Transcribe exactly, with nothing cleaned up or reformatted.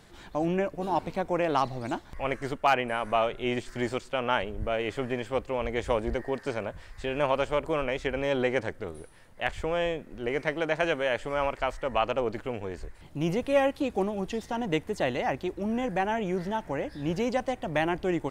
অন্যের কোনো অপেক্ষা করে লাভ হবে না। অনেক কিছু পারি না বা এই রিসোর্সটা নাই বা এইসব জিনিসপত্র অনেকে সহযোগিতা করতেছে না, সেটা নিয়ে হতাশ হওয়ার কোনো নাই, সেটা নিয়ে লেগে থাকতে হবে। একসময় লেগে থাকলে দেখা যাবে একসময় আমার কাজটা বাধাটা অতিক্রম হয়েছে। নিজেকে আর কি কোনো উঁচু স্থানে দেখতে চাইলে আর কি অন্যের ব্যানার ইউজ না করে নিজেই যাতে একটা ব্যানার তৈরি